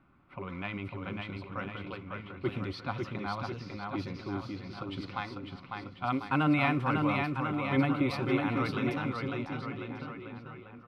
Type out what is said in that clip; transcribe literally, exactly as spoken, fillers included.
following naming conventions appropriately. We can do static analysis using tools such as Clang. Um, and on the Android world, we make use of the Android linter.